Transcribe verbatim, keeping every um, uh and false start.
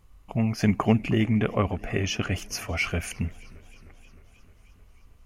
sind grundlegende europäische Rechtsvorschriften.